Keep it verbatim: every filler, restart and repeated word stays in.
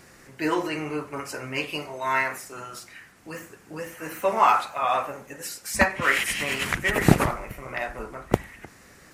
building movements and making alliances with with the thought of, and this separates me very strongly from the Mad movement,